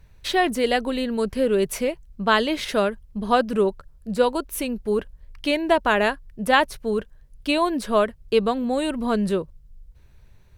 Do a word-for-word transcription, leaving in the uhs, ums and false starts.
ওড়িশার জেলাগুলির মধ্যে রয়েছে বালেশ্বর, ভদ্রক, জগৎসিংপুর, কেন্দাপাড়া, জাজপুর, কেওনঝড় এবং ময়ূরভঞ্জ।